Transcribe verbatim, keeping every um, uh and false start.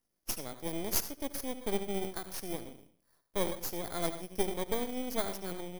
Selateň neskutočne klidný a příjemný. Policie ale díky mobilním záznamům